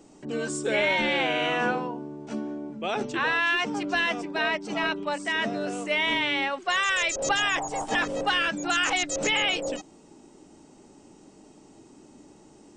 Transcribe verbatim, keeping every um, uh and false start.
do céu. Bate, bate, bate, bate na porta do céu. Vai, bate, safado, arrepende.